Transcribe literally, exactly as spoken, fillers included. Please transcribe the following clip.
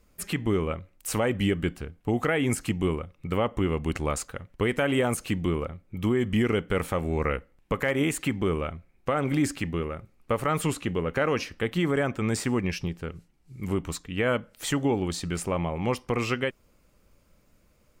По-немецки было «zwei Bier bitte», по-украински было «два пива, будь ласка», по-итальянски было «due birre per favore», по-корейски было, по-английски было, по-французски было. Короче, какие варианты на сегодняшний-то выпуск? Я всю голову себе сломал. Может, поразжигать...